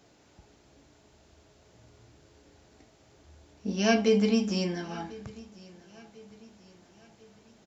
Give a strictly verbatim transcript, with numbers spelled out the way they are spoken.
я бедрединова